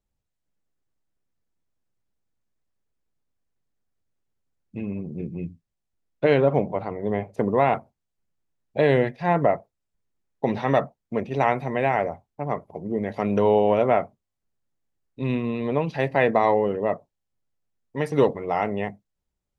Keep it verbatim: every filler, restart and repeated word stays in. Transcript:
อืมอืมอืมเออแล้วผมขอถามหน่อยได้ไหมสมมติว่าเออถ้าแบบผมทำแบบเหมือนที่ร้านทำไม่ได้หรอถ้าแบบผมอยู่ในคอนโดแล้วแบบอืมมันต้องใช้ไฟเบาหรือแบบไม่สะดวกเหมือนร้านเงี้ย